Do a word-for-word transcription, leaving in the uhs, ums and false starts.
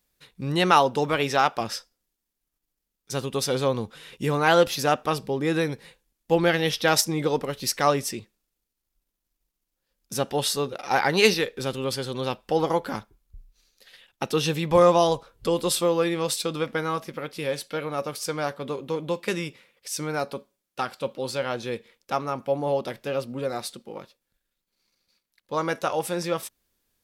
nemal dobrý zápas za túto sezónu. Jeho najlepší zápas bol jeden pomerne šťastný gól proti Skalici. Za posled... A, a nie, že za túto sezónu, za pol roka. A to, že vybojoval touto svojou lenivosťou dve penalty proti Hesperu, na to chceme ako... Do, do, dokedy chceme na to takto pozerať, že tam nám pomohol, tak teraz bude nastupovať. Podľa mňa tá ofenzíva